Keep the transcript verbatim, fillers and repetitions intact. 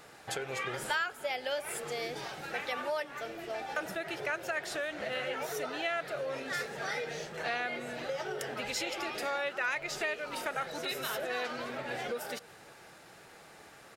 Es war auch sehr lustig mit dem Hund und so. Wir haben es wirklich ganz arg schön äh, inszeniert und ähm, die Geschichte toll dargestellt und ich fand auch gut, dass es ähm, lustig